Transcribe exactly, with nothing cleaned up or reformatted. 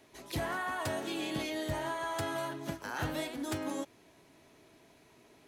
Car il est là avec nous pour